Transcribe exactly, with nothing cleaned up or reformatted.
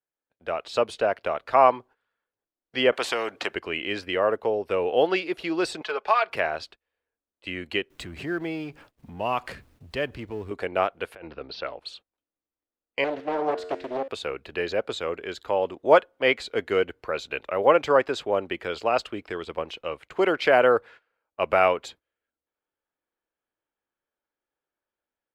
dot substack dot com. The episode typically is the article, though only if you listen to the podcast do you get to hear me mock dead people who cannot defend themselves. And now let's get to the episode. Today's episode is called What Makes a Good President? I wanted to write this one because last week there was a bunch of Twitter chatter about